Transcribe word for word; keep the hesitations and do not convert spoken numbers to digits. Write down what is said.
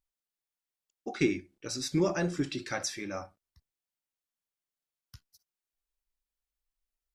Okay, das ist nur ein Flüchtigkeitsfehler.